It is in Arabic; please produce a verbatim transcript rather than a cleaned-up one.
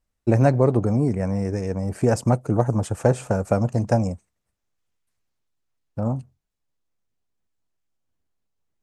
اللي هناك برضو جميل يعني، يعني في اسماك الواحد ما شافهاش في في اماكن تانية. تمام.